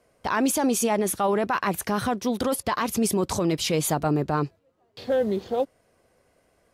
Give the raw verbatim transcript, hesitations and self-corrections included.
და ამისა მისი ანაზღაურება არც გახარჯულ დროს და არც მის მოთხოვნებს შეესაბამება.